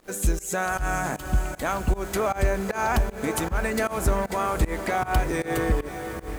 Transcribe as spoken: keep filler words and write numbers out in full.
Young go to I and die, it's money now, so wow, they got it.